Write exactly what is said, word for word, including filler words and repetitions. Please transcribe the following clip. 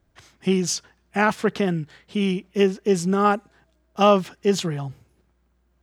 He's African. He is, is not of Israel.